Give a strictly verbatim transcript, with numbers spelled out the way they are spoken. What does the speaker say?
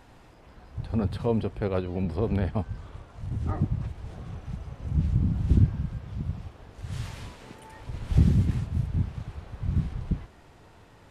저는 처음 접해가지고 무섭네요.